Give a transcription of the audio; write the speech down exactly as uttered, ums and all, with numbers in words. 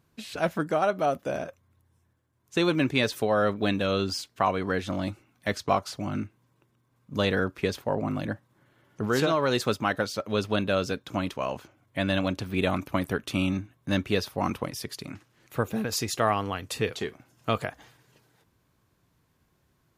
I forgot about that. So it would have been P S four, Windows, probably originally. Xbox One later, P S four one later. The original so, release was Microsoft was Windows at twenty twelve, and then it went to Vita on twenty thirteen, and then P S four on twenty sixteen. For Phantasy Star Online two? two. Okay.